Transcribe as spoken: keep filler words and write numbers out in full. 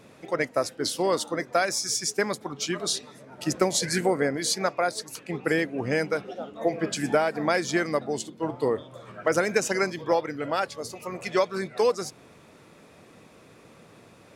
Conectar as pessoas, conectar esses sistemas produtivos que estão se desenvolvendo. Isso, na prática, significa emprego, renda, competitividade, mais dinheiro na bolsa do produtor. Mas, além dessa grande obra emblemática, nós estamos falando aqui de obras em todas as